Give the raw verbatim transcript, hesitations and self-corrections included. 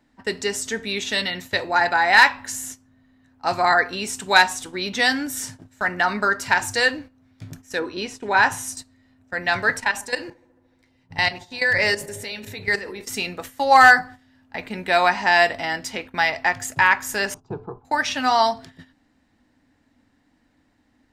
the distribution in fit Y by X of our east-west regions for number tested. So east-west for number tested. And here is the same figure that we've seen before. I can go ahead and take my x-axis to proportional.